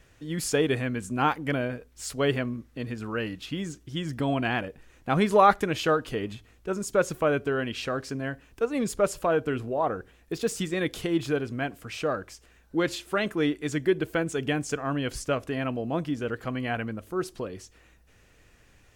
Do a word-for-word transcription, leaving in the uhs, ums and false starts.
you say to him is not going to sway him in his rage. He's he's going at it. Now, he's locked in a shark cage. Doesn't specify that there are any sharks in there. Doesn't even specify that there's water. It's just he's in a cage that is meant for sharks, which, frankly, is a good defense against an army of stuffed animal monkeys that are coming at him in the first place.